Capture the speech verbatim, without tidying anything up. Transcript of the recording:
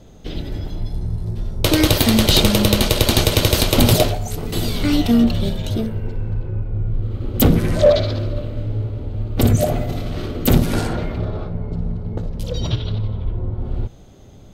I don't hate you.